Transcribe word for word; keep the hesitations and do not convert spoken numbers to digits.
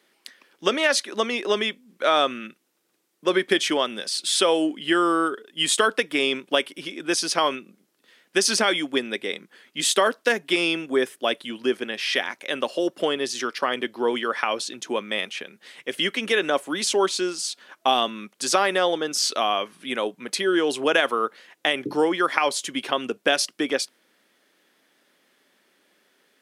Let me ask you, let me, let me, um, let me pitch you on this. So you're, you start the game, like, he, this is how I'm, this is how you win the game. You start the game with, like, you live in a shack, and the whole point is, is you're trying to grow your house into a mansion. If you can get enough resources, um, design elements, uh, you know, materials, whatever, and grow your house to become the best, biggest